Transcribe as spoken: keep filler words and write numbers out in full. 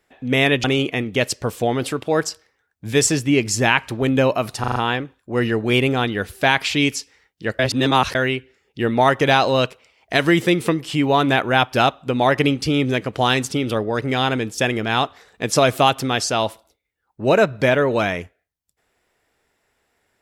manages money and gets performance reports, this is the exact window of time where you're waiting on your fact sheets, your your market outlook, everything from Q one that wrapped up. The marketing teams and the compliance teams are working on them and sending them out. And so I thought to myself, what a better way